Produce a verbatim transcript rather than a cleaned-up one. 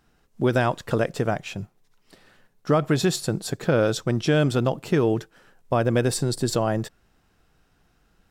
without collective action. Drug resistance occurs when germs are not killed by the medicines designed